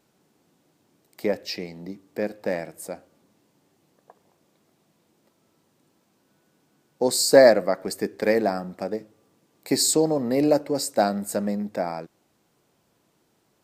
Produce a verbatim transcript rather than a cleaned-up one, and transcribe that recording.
che accendi per terza. Osserva queste tre lampade che sono nella tua stanza mentale.